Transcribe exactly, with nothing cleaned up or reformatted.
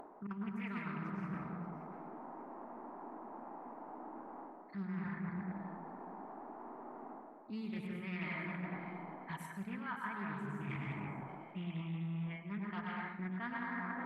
いいですね。あ、それはありですね。えー、なんか、なかなか